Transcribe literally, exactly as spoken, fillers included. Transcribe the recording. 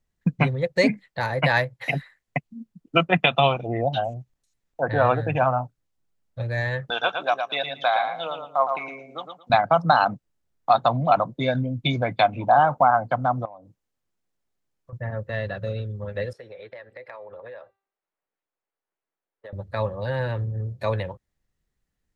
Gì mà rất tiếc, trời ơi trời. Rất tiếc cho tôi, tại vì á hả, ở chưa có rất tiếc À, cho đâu. ok. Từ Đức gặp tiên Tráng Hương sau khi giúp nàng thoát nạn ở sống ở Động Tiên, nhưng khi về trần thì đã qua hàng trăm năm rồi. Ok ok, để tôi để tôi suy nghĩ thêm cái câu nữa mới được. Giờ một câu nữa, um, câu nào